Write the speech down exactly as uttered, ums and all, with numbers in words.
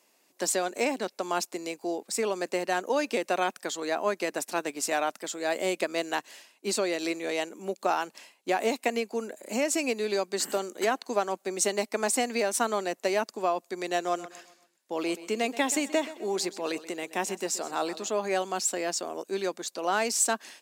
Että se on ehdottomasti, niin kuin, silloin me tehdään oikeita ratkaisuja, oikeita strategisia ratkaisuja, eikä mennä isojen linjojen mukaan. Ja ehkä niin kuin Helsingin yliopiston jatkuvan oppimisen, ehkä mä sen vielä sanon, että jatkuva oppiminen on poliittinen käsite, uusi poliittinen käsite, se on hallitusohjelmassa ja se on yliopistolaissa.